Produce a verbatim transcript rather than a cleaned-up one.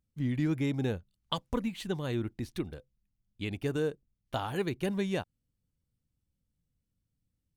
Video ഗെയിമിന് അപ്രതീക്ഷിതമായ ഒരു twist ഉണ്ട്, എനിക്ക് അത് താഴെ വെക്കാൻ വയ്യ.